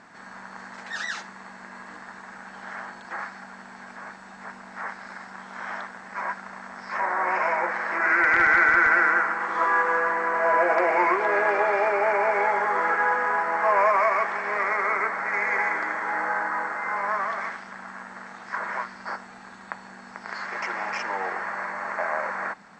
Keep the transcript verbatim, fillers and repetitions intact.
International